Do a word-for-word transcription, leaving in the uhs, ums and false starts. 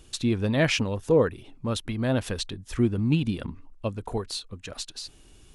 of the national authority must be manifested through the medium of the courts of justice.